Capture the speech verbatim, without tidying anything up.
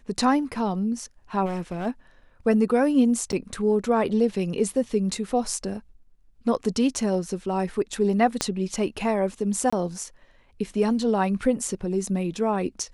The time comes, however, when the growing instinct toward right living is the thing to foster, not the details of life which will inevitably take care of themselves, if the underlying principle is made right.